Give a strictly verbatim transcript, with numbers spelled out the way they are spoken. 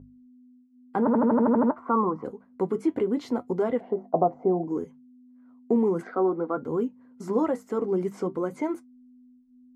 Она санузел, по пути привычно ударившись обо все углы. Умылась холодной водой, зло растерла лицо полотенцем